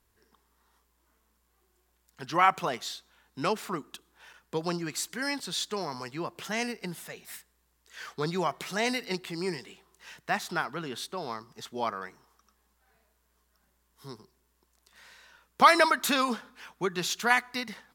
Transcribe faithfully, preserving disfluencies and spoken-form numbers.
A dry place, no fruit. But when you experience a storm, when you are planted in faith, when you are planted in community, that's not really a storm, it's watering. Point number two, we're distracted